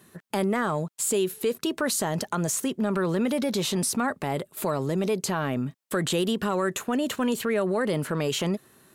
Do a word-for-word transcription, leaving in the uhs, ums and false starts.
And now, save fifty percent on the Sleep Number limited edition smart bed for a limited time. For J D Power twenty twenty-three award information,